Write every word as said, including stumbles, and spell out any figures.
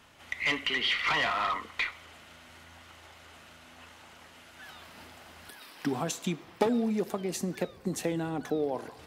Endlich Feierabend. Du hast die Boje vergessen, Captain Senator.